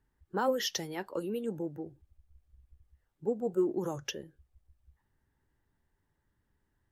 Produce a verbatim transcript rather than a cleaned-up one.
Mały szczeniak o imieniu Bubu. Bubu był uroczy.